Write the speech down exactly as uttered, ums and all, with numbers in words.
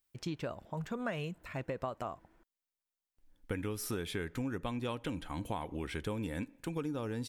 记者黄春梅台北报道。本周四是中日邦交正常化五十周年，中国领导人